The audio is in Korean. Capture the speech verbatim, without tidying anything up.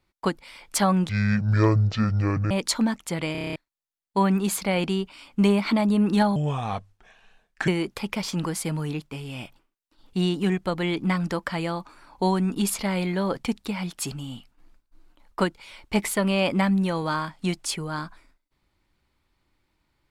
곧 정기면제년의 초막절에 온 이스라엘이 내 하나님 여호와 그 택하신 곳에 모일 때에 이 율법을 낭독하여 온 이스라엘로 듣게 할지니 곧 백성의 남녀와 유치와